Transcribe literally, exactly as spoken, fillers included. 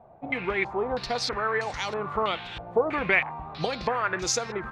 Race leader Tesserario out in front. Further back, Mike Bond in the seventy.